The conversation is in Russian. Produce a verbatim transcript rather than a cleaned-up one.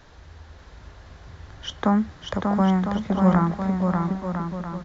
что такое фигура